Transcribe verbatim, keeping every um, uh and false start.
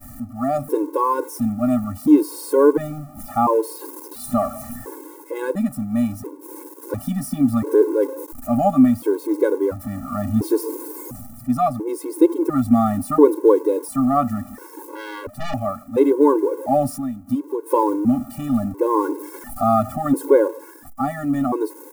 breath and thoughts and whatever he is serving his house stark. And I think it's amazing. Like, he just seems like, the, like of all the Maesters, he's got to be our favorite, right? He's just, he's awesome. He's, he's thinking through his mind. Sir Owen's boy dead. Sir Roderick. Tallheart. Lady Hornwood. All slain. Deepwood fallen. Moat Cailin. Gone. Uh, Torrent Square. Iron Men on this